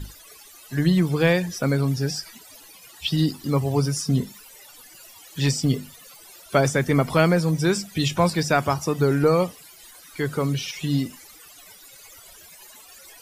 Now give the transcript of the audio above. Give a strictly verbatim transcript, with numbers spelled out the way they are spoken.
Lui ouvrait sa maison de disques, puis il m'a proposé de signer. J'ai signé. Enfin, ça a été ma première maison de disques, puis je pense que c'est à partir de là que comme je suis...